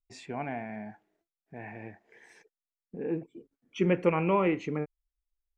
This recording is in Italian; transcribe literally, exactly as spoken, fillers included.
missione, eh, eh, ci mettono a noi, ci mettono